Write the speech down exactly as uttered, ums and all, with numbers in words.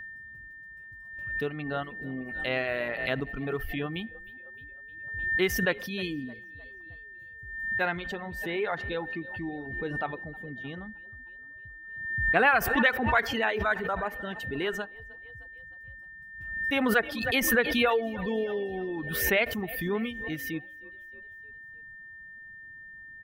Se eu não me engano, um, é, é do primeiro filme. Esse daqui, sinceramente eu não sei, eu acho que é o que, que o Coisa tava confundindo. Galera, se puder compartilhar aí vai ajudar bastante, beleza? Temos aqui, esse daqui é o do, do sétimo filme, esse